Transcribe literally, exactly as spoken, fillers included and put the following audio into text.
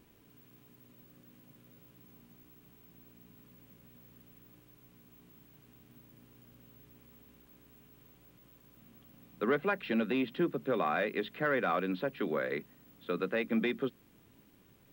The reflection of these two papillae is carried out in such a way so that they can be positioned